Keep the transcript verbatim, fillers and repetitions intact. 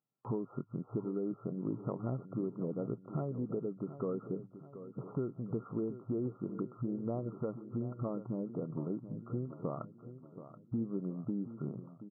closer consideration, we shall have to admit at a tiny bit of distortion, a certain differentiation between manifest dream content and latent dream thought, even in these dreams.